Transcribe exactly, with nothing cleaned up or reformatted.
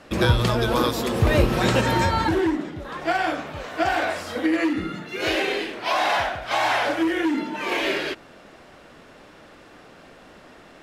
Down, I'm the one super. D F S! Let me hear you. D F S! Let me hear you.